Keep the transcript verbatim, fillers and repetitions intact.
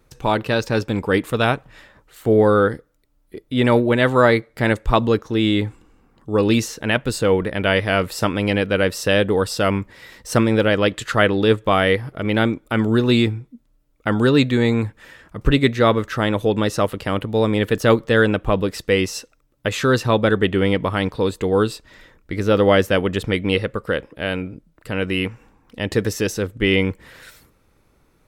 podcast has been great for that. For, you know, whenever I kind of publicly release an episode and I have something in it that I've said or some something that I like to try to live by, I mean, I'm I'm really I'm really doing a pretty good job of trying to hold myself accountable. I mean, if it's out there in the public space, I sure as hell better be doing it behind closed doors, because otherwise that would just make me a hypocrite and kind of the antithesis of being